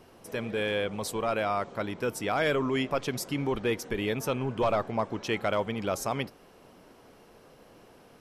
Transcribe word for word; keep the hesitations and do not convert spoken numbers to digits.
Sistem de măsurare a calității aerului, facem schimburi de experiență, nu doar acum cu cei care au venit la summit.